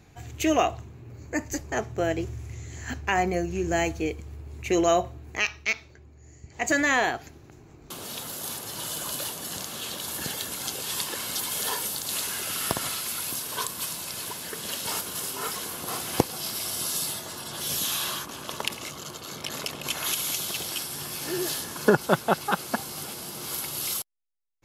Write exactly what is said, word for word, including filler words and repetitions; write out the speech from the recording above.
Chulo. That's not funny. I know you like it. Chulo. Ah, ah. That's enough. Ha ha ha.